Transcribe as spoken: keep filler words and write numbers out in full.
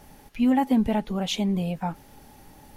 più la temperatura scendeva.